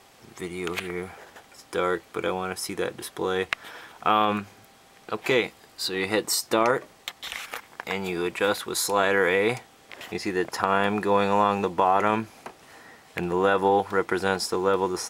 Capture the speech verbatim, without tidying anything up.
video here. It's dark, but I want to see that display. Um, okay, so you hit start and you adjust with slider A. You see the time going along the bottom, and the level represents the level the,